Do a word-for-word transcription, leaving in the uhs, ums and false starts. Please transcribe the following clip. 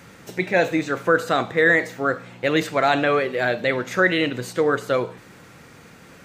It's because these are first-time parents. For at least what I know, it, uh, they were traded into the store, so